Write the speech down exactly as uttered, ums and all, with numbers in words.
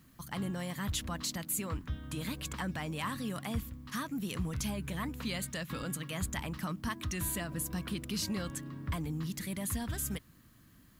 Auch eine neue Radsportstation. Direkt am Balneario elf haben wir im Hotel Grand Fiesta für unsere Gäste ein kompaktes Servicepaket geschnürt. Einen Mieträderservice mit